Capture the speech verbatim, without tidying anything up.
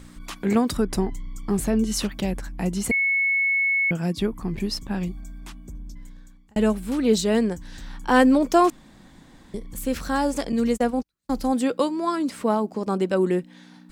L'Entretemps, un samedi sur quatre à dix-sept heures sur Radio Campus Paris. Alors vous les jeunes, à mon temps, ces phrases, nous les avons entendues au moins une fois au cours d'un débat houleux.